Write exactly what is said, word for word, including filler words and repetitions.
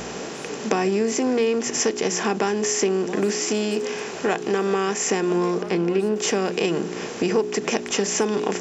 by using names such as Harbans Singh, Lucy Ratnammah Samuel, and Ling Cher Eng. We hope to capture some of